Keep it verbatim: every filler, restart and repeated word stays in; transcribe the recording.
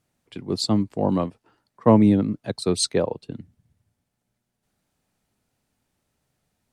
with some form of chromium exoskeleton.